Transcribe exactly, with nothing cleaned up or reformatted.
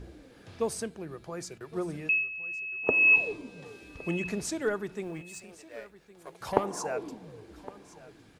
They'll simply replace it. It really is. When you consider everything we've seen today, from concept